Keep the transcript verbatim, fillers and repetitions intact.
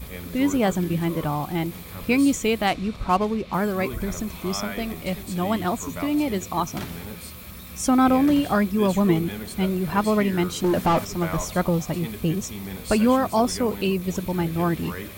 enthusiasm behind it all, and hearing you say that you probably are the right person to do something if no one else is doing it is awesome. So not only are you a woman, and you have already mentioned about some of the struggles that you face, but you're also a visible minority,